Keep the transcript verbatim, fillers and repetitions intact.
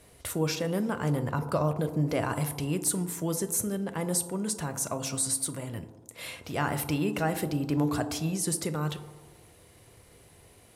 vorstellen, einen Abgeordneten der AfD zum Vorsitzenden eines Bundestagsausschusses zu wählen. Die AfD greife die Demokratie systematisch